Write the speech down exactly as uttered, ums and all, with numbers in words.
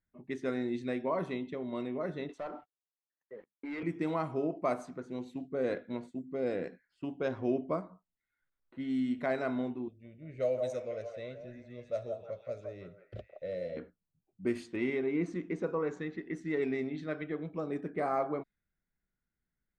porque esse alienígena é igual a gente, é humano igual a gente, sabe? E ele tem uma roupa, tipo assim, uma super, uma super, super roupa que cai na mão do, do- dos jovens adolescentes, eles usam essa roupa para fazer é, besteira. E esse, esse adolescente, esse alienígena vem de algum planeta que a água é